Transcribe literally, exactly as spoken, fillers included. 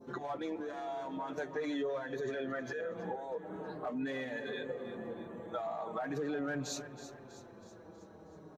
warning मान सकते हैं कि जो एंटी सोशल एलिमेंट्स है वो अपने एंटी सोशल एलिमेंट्स